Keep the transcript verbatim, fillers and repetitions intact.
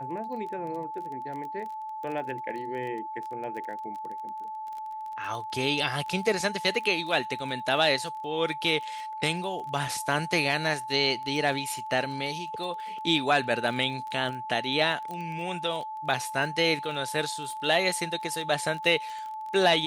Las más bonitas, las más bonitas definitivamente son las del Caribe, que son las de Cancún, por ejemplo. Ah, ok. Ah, qué interesante. Fíjate que igual te comentaba eso porque tengo bastante ganas de, de ir a visitar México. Igual, ¿verdad? Me encantaría un mundo bastante el conocer sus playas. Siento que soy bastante playero